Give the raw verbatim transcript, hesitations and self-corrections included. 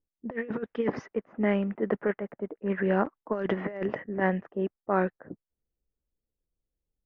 The river gives its name to the protected area called Veld Landscape Park.